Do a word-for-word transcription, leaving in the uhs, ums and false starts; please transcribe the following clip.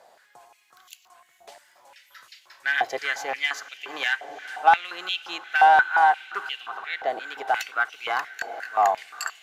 Nah, jadi hasilnya seperti ini ya. Lalu ini kita aduk ya teman-teman, dan ini kita aduk-aduk ya. Wow.